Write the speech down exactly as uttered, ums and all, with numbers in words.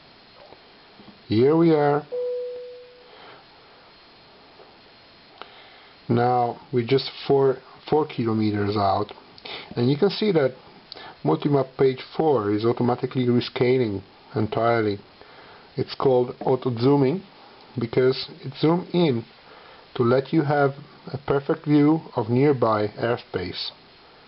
Here we are. Now we're just four four kilometers out, and you can see that Multimap page four is automatically rescaling entirely. It's called auto zooming because it zooms in to let you have a perfect view of nearby airspace.